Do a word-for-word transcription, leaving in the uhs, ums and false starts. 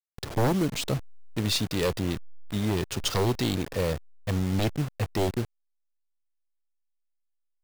et hovedmønster, det vil sige, det er det, de to tredjedel af, af midten af dækket.